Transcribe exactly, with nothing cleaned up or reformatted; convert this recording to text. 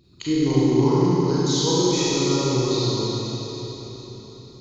Kiwnął głową, lecz słowem się nie zawiązał.